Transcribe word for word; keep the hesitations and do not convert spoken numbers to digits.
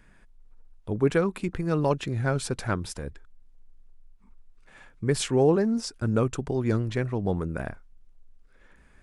A widow keeping a lodging-house at Hampstead. Miss Rawlins, a notable young gentlewoman there.